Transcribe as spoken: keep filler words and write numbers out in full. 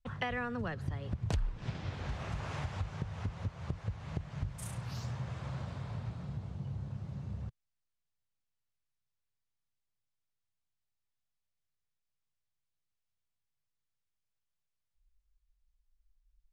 Better on the website.